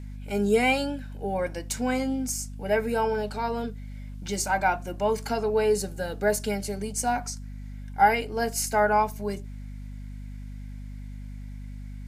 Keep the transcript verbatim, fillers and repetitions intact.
and Yang, or the twins, whatever y'all want to call them. Just, I got the both colorways of the breast cancer elite socks. Alright, let's start off with